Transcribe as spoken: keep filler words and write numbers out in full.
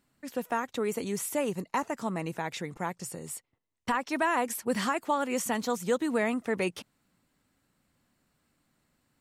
with factories that use safe and ethical manufacturing practices. Pack your bags with high-quality essentials you'll be wearing for vacation.